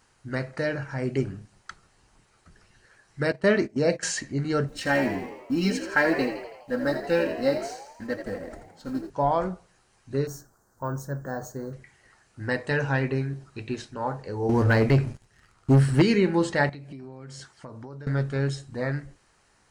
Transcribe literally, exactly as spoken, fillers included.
Method hiding. Method X in your child is hiding the method X in the parent. So we call this concept as a method hiding. It is not a overriding. If we remove static keywords for both the methods, then